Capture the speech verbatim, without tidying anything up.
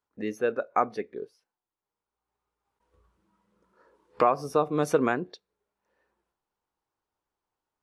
These are the objectives. Process of measurement.